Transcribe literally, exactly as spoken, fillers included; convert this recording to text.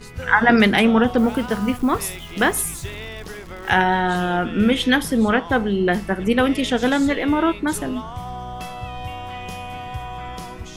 اعلى من اي مرتب ممكن تاخديه في مصر، بس آه مش نفس المرتب اللي هتاخديه لو انتي شغاله من الامارات مثلا.